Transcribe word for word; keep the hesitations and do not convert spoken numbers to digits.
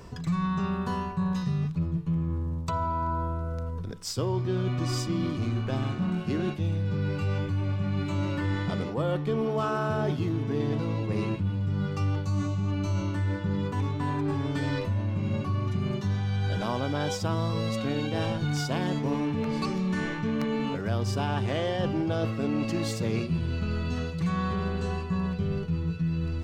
And it's so good to see you back here again. I've been working while you've been away. And all of my songs turned out sad ones, or else I had nothing to say.